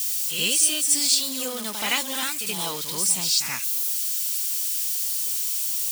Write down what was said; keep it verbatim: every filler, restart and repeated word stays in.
衛星通信用のパラボラアンテナを搭載した。